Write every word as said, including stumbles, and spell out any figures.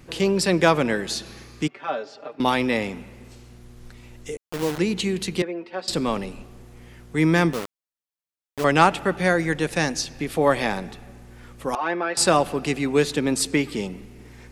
kings and governors because of my name. It will lead you to giving testimony. Remember, you are not to prepare your defense beforehand, for I myself will give you wisdom in speaking,